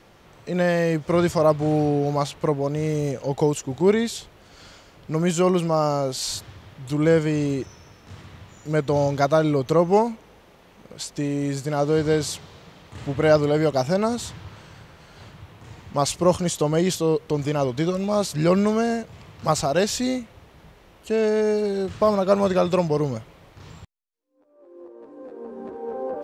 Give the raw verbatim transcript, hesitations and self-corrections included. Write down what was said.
Είναι η πρώτη φορά που μας προπονεί ο coach Κουκούρης. Νομίζω όλους μας δουλεύει με τον κατάλληλο τρόπο, στις δυνατότητες που πρέπει να δουλεύει ο καθένας. Μας πρόχνει στο μέγιστο των δυνατοτήτων μας, λιώνουμε, μας αρέσει και πάμε να κάνουμε ό,τι καλύτερο μπορούμε.